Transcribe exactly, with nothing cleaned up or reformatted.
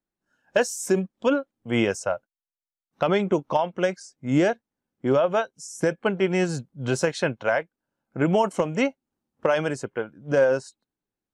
a simple V S R. Coming to complex, here you have a serpentinous dissection tract removed from the primary septal. The